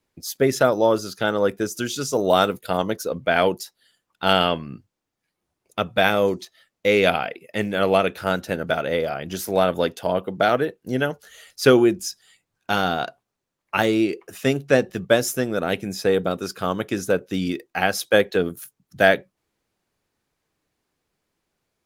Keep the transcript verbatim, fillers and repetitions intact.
Space Outlaws is kind of like this. There's just a lot of comics about um, about A I and a lot of content about A I and just a lot of like talk about it, you know? So it's, uh, I think that the best thing that I can say about this comic is that the aspect of that